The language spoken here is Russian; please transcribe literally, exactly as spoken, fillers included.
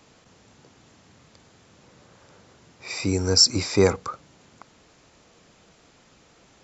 финес и ферб